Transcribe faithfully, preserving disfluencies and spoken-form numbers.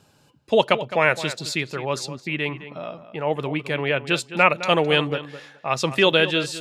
pull a couple plants just to see if there was some feeding. Uh, you know, over the weekend we had just not a ton of wind, but uh, some field edges.